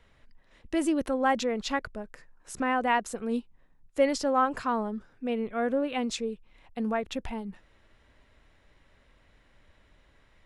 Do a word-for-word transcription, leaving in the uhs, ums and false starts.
Busy with the ledger and checkbook, smiled absently, finished a long column, made an orderly entry, and wiped her pen.